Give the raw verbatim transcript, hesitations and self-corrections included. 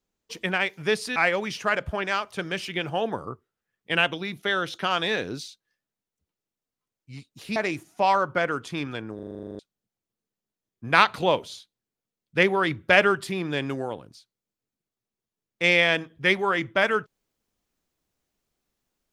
and I this is I always try to point out to Michigan Homer, and I believe Ferris Khan is, he had a far better team than New Orleans. Not close. They were a better team than New Orleans. And they were a better